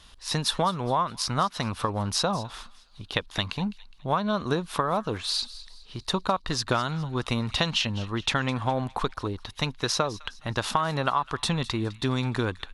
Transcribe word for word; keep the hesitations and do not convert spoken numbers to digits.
Since one wants nothing for oneself, he kept thinking, why not live for others? He took up his gun with the intention of returning home quickly to think this out and to find an opportunity of doing good.